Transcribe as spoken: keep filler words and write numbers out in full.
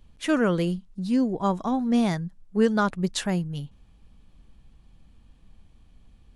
Surely you of all men will not betray me.